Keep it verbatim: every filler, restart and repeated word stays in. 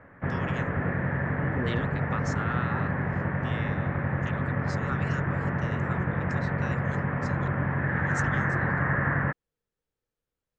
historia de lo que pasa, de, de lo que pasa en la vida, pues, y te deja, incluso te deja una enseña- una enseñanza.